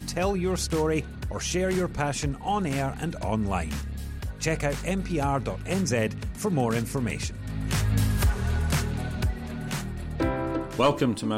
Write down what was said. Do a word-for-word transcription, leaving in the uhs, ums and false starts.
tell your story or share your passion on air and online. Check out n p r dot n z for more information. Welcome to